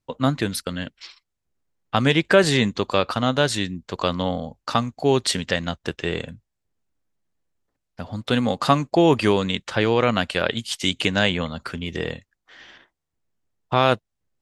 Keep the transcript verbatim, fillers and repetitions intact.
なんていうんですかね。アメリカ人とかカナダ人とかの観光地みたいになってて、本当にもう観光業に頼らなきゃ生きていけないような国で、パー